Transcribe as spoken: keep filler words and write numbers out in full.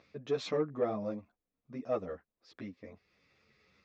It just heard growling, the other speaking.